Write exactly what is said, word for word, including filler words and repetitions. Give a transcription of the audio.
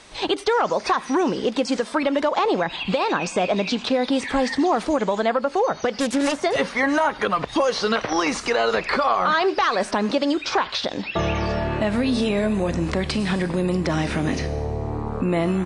It's durable, tough, roomy. It gives you the freedom to go anywhere. Then I said, and the Jeep Cherokee is priced more affordable than ever before. But did you listen? If you're not gonna push, then at least get out of the car. I'm ballast. I'm giving you traction. Every year, more than thirteen hundred women die from it. Men